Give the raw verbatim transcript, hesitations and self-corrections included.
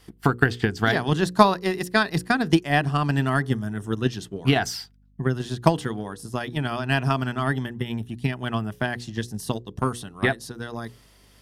for Christians, right? Yeah, we'll just call it, it's kind, it's kind of the ad hominem argument of religious war. Yes. Religious culture wars. It's like, you know, an ad hominem argument being if you can't win on the facts, you just insult the person, right? Yep. So they're like,